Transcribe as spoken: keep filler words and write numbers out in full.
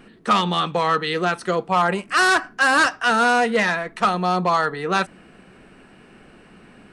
Come on, Barbie, let's go party. Ah, ah, ah, yeah. Come on, Barbie, let's...